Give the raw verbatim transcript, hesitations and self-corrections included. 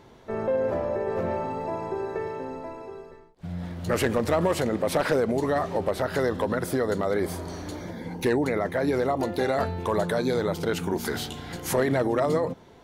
Nos encontramos en el pasaje de Murga o pasaje del Comercio de Madrid, que une la calle de la Montera con la calle de las Tres Cruces. Fue inaugurado